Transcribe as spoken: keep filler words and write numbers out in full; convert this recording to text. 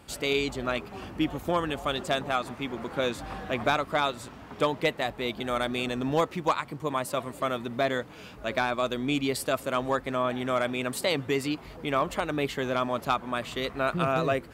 stage and like be performing in front of ten thousand people, because like battle crowds don't get that big, you know what I mean? And the more people I can put myself in front of, the better. Like I have other media stuff that I'm working on, you know what I mean? I'm staying busy, you know, I'm trying to make sure that I'm on top of my shit. And I, uh, like